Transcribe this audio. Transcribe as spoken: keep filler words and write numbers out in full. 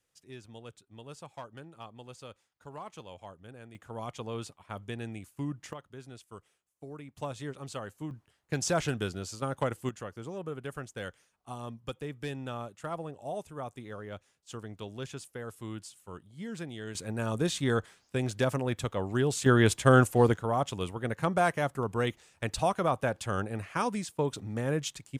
is Melissa Hartman, uh, Melissa Caracciolo Hartman, and the Caracciolos have been in the food truck business for forty plus years. I'm sorry, food concession business. It's not quite a food truck. There's a little bit of a difference there. Um, but they've been uh, traveling all throughout the area, serving delicious fair foods for years and years. And now this year, things definitely took a real serious turn for the Caracciolos. We're going to come back after a break and talk about that turn and how these folks managed to keep